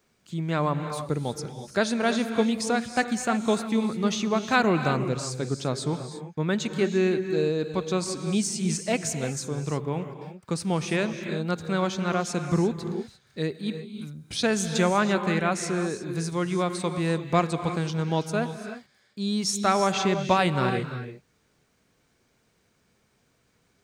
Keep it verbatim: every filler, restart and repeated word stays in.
miałam supermoce. W każdym razie w komiksach taki sam kostium nosiła Carol Danvers swego czasu. W momencie, kiedy e, podczas misji z X-Men swoją drogą w kosmosie e, natknęła się na rasę Brut e, i przez działania tej rasy wyzwoliła w sobie bardzo potężne moce i stała się binary.